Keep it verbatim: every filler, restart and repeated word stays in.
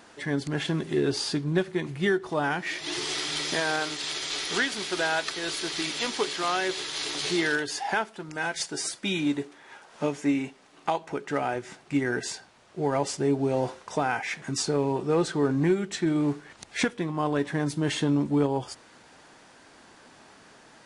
Transmission is significant gear clash, and the reason for that is that the input drive gears have to match the speed of the output drive gears, or else they will clash. And so those who are new to shifting a Model A transmission will